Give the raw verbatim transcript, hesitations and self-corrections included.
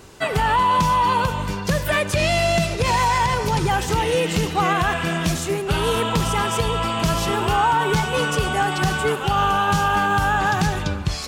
就在今夜，我要说一句话，也许你不相信，可是我愿你记得这句话。